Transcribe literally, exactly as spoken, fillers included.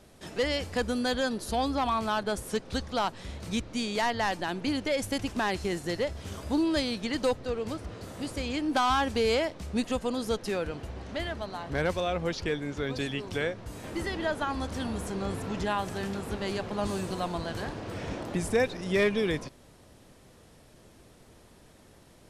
Ve kadınların son zamanlarda sıklıkla gittiği yerlerden biri de estetik merkezleri. Bununla ilgili doktorumuz Hüseyin Dağar Bey'e mikrofonu uzatıyorum. Merhabalar. Merhabalar, hoş geldiniz öncelikle. Hoş Bize biraz anlatır mısınız bu cihazlarınızı ve yapılan uygulamaları? Bizler yerli üretici.